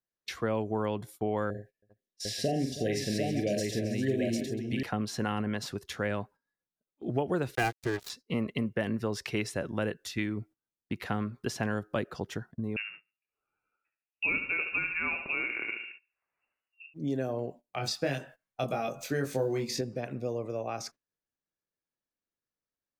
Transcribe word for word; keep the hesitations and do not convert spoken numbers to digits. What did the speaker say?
trail world for some place in the U S to really become synonymous with trail. What were the factors in, in Bentonville's case that led it to become the center of bike culture in the U S? You know, I've spent about three or four weeks in Bentonville over the last